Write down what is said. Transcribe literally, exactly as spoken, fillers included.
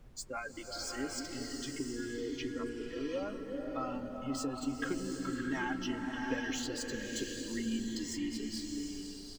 that exist in a particular geographical area. Um, he says you couldn't imagine a better system to breed diseases.